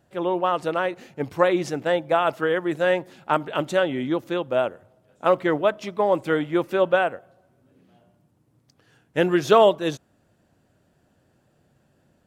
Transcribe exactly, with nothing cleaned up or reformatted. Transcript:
a little while tonight and praise and thank God for everything, I'm, I'm telling you, you'll feel better. I don't care what you're going through, you'll feel better. End result is